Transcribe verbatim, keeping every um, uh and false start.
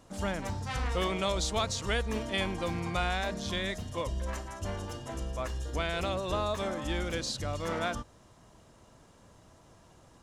Friend who knows what's written in the magic book. But when a lover you discover at